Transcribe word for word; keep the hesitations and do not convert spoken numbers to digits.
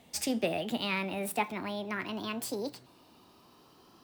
It's too big and is definitely not an antique.